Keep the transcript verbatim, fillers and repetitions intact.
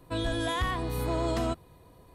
alive.